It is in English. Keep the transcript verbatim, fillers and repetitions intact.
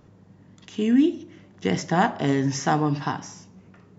Kiwi Jetstar and Salonpas